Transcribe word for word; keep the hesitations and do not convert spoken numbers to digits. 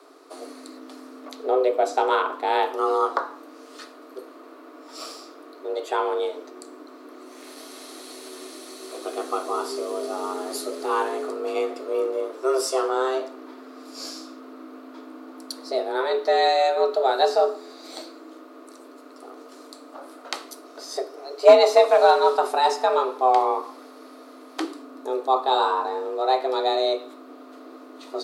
Non di questa marca, eh. No, no. Non diciamo niente. Perché poi qua si usa insultare nei commenti, quindi non sia mai. Sì, è veramente molto bello. Adesso se, tiene sempre quella nota fresca, ma un po' un po' a calare. Non vorrei che magari